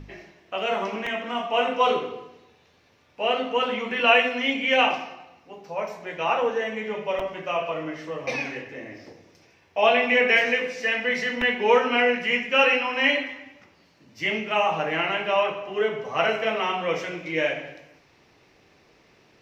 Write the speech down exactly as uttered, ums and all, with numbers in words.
अगर हमने अपना पल पल पल पल यूटिलाइज नहीं किया, वो थॉट्स बेकार हो जाएंगे जो परम पिता परमेश्वर हमें देते हैं। ऑल इंडिया डेडलिफ्ट चैंपियनशिप में गोल्ड मेडल जीतकर इन्होंने जिम का, हरियाणा का और पूरे भारत का नाम रोशन किया है।